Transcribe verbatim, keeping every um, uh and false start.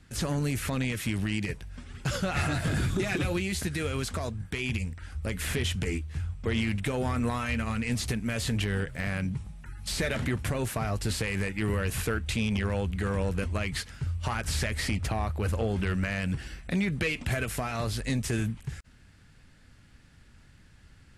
It's only funny if you read it. Yeah, no, we used to do it. It was called baiting, like fish bait, where you'd go online on Instant Messenger and set up your profile to say that you were a thirteen-year-old girl that likes hot, sexy talk with older men, and you'd bait pedophiles into